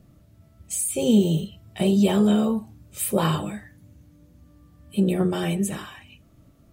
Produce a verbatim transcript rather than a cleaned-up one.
see a yellow flower in your mind's eye.